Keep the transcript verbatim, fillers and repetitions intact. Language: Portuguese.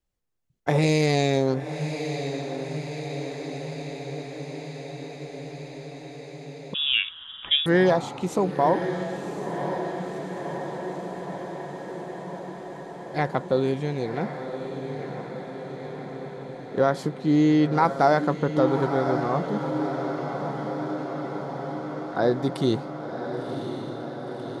É... Acho que São Paulo é a capital do Rio de Janeiro, né? Eu acho que Natal é a capital do Rio Grande do Norte. Aí de quê?